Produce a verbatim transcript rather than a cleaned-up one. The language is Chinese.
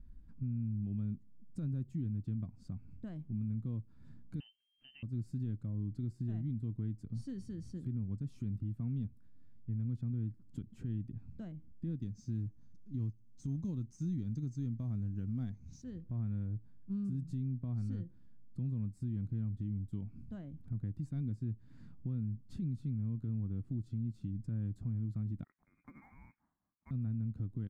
嗯，我们站在巨人的肩膀上，对，我们能够更这个世界的高度，这个世界的运作规则，是是是。所以呢，我在选题方面也能够相对准确一点。对。第二点是有足够的资源，这个资源包含了人脉，是包含了资金，嗯、包含了种种的资源可以让我们去运作。对。OK， 第三个是我很庆幸能够跟我的父亲一起在创业路上一起打，让难能可贵。